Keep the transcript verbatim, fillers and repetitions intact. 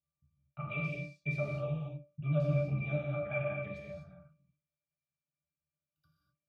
A més, és autor d'una simfonia a gran orquestra.